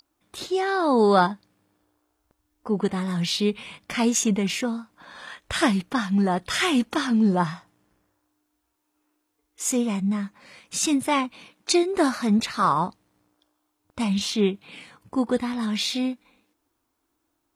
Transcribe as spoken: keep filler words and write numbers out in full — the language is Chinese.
跳啊！咕咕达老师开心地说，太棒了，太棒了！虽然呢，现在真的很吵，但是咕咕达老师